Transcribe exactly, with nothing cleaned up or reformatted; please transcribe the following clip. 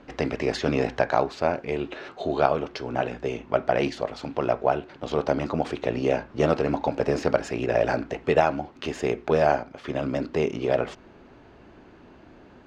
esta investigación y de esta causa el juzgado de los tribunales de Valparaíso, razón por la cual nosotros también como Fiscalía ya no tenemos competencia para seguir adelante. Esperamos que se pueda finalmente llegar al